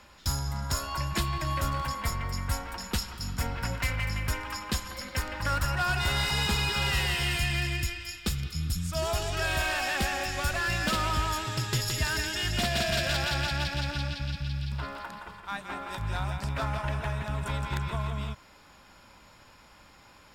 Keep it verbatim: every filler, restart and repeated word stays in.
I hit the glass skyline and we be gone.